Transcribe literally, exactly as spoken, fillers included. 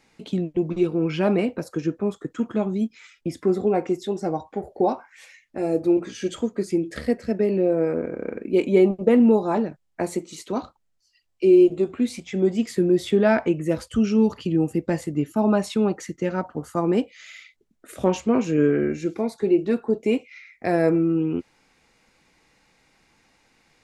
qu'ils n'oublieront jamais, parce que je pense que toute leur vie, ils se poseront la question de savoir pourquoi. Euh, donc, je trouve que c'est une très, très belle... Il euh, y, y a une belle morale à cette histoire. Et de plus, si tu me dis que ce monsieur-là exerce toujours, qu'ils lui ont fait passer des formations, et cetera, pour le former, franchement, je, je pense que les deux côtés... euh,